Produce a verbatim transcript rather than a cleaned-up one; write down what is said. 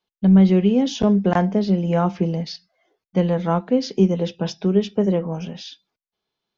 La majoria són plantes heliòfiles de les roques i de les pastures pedregoses.